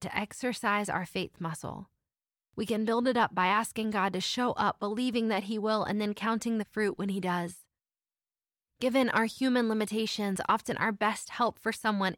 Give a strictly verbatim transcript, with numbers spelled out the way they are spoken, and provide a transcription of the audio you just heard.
to exercise our faith muscle. We can build it up by asking God to show up, believing that He will, and then counting the fruit when He does. Given our human limitations, often our best help for someone